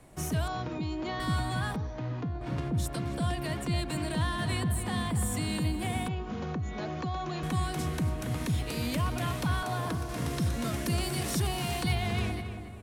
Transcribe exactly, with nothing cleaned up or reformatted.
Все меняла, чтоб только тебе нравится сильней. Знакомый путь, и я пропала, но ты не жалей.